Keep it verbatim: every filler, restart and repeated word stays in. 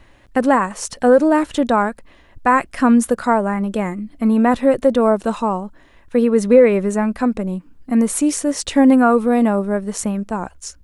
At last, a little after dark, back comes the carline again, and he met her at the door of the hall, for he was weary of his own company, and the ceaseless turning over and over of the same thoughts.